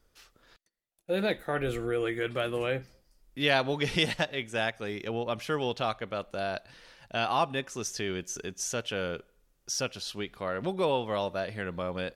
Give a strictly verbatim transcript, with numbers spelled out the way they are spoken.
I think that card is really good, by the way. Yeah, we'll get yeah, exactly. We'll, I'm sure we'll talk about that. Uh, Ob Nixilis too. It's it's such a such a sweet card. We'll go over all that here in a moment.